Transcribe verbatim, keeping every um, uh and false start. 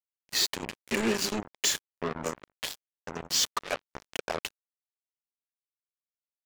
stood irresolute for a moment, and then scrambled out.